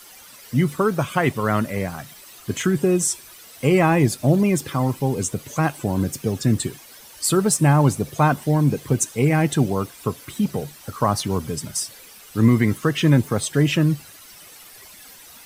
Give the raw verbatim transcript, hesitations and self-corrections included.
You've heard the hype around A I. The truth is, A I is only as powerful as the platform it's built into. ServiceNow is the platform that puts A I to work for people across your business, removing friction and frustration,